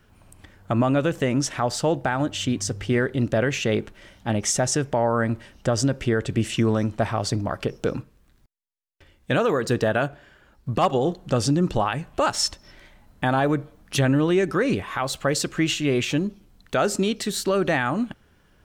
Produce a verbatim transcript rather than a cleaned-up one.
Among other things, household balance sheets appear in better shape, and excessive borrowing doesn't appear to be fueling the housing market boom. In other words, Odetta, bubble doesn't imply bust. And I would generally agree. House price appreciation does need to slow down.